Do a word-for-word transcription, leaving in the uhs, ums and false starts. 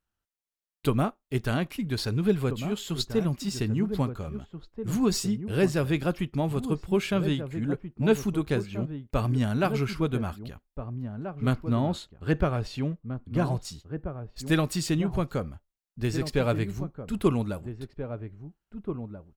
Thomas est à un clic de sa nouvelle voiture Thomas sur stellantis et new point com. Vous aussi, réservez gratuitement votre prochain véhicule, neuf ou d'occasion, parmi un large choix de marques. Maintenance, réparation, garantie. stellantis et new point com. Des experts avec vous tout au long de la route.